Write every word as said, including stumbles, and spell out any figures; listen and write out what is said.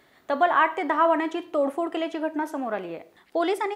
तब्बल आठ ते दहा वाहनांची तोडफोड केल्याची घटना समोर आली आहे। पोलिसांनी